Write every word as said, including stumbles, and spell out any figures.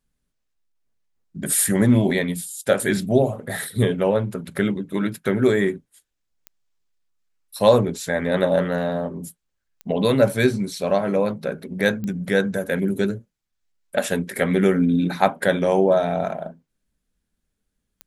ده في يومين و- يعني في, في اسبوع لو انت بتتكلم بتقول انتوا بتعملوا ايه خالص. يعني انا انا موضوع نرفزني الصراحه، لو انت أنتوا بجد بجد هتعملوا كده عشان تكملوا الحبكه اللي هو